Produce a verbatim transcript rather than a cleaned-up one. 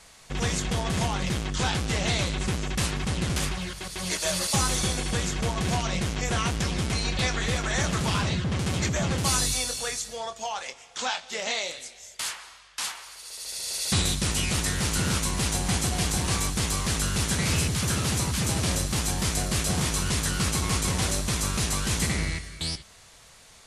Place you wanna party, clap your hands. If everybody in the place wanna party, and I do mean every, every, everybody. If everybody in the place wanna party, clap your hands.